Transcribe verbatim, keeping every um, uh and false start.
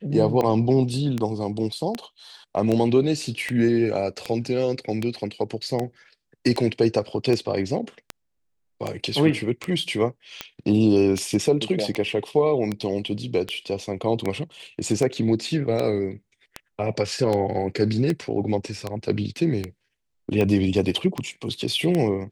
et Mmh. avoir un bon deal dans un bon centre, à un moment donné, si tu es à trente et un, trente-deux, trente-trois pour cent et qu'on te paye ta prothèse, par exemple, bah, qu'est-ce que tu Oui, veux de plus, tu vois? Et euh, c'est ça le c'est truc, c'est clair. qu'à chaque fois, on te, on te dit, bah, tu t'es à cinquante ou machin, et c'est ça qui motive à, euh, à passer en, en cabinet pour augmenter sa rentabilité, mais il y a des, il y a des trucs où tu te poses question. euh,